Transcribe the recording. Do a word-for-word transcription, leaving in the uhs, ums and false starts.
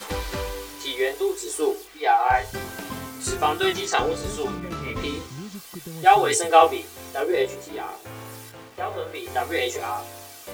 体圆度指数 B R I， 脂肪堆积产物指数 A P， 腰围身高比 W H T R， 腰臀比 W H R。